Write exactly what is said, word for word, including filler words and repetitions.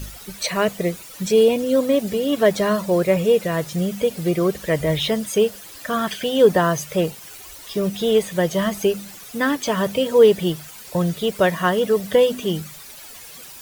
छात्र जे N you में बेवजह हो रहे राजनीतिक विरोध प्रदर्शन से काफी उदास थे, क्योंकि इस वजह से ना चाहते हुए भी उनकी पढ़ाई रुक गई थी।